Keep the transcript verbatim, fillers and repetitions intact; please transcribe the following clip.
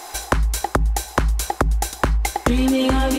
Dreaming of